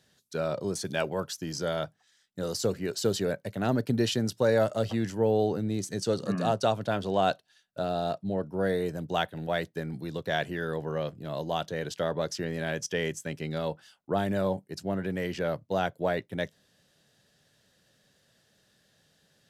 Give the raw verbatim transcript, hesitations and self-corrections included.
uh, illicit networks. These, uh, you know, the socio socioeconomic conditions play a, a huge role in these. And so it's, mm-hmm. it's oftentimes a lot uh, more gray than black and white than we look at here over a, you know, a latte at a Starbucks here in the United States, thinking, oh, rhino, it's wanted in Asia, black, white, connected.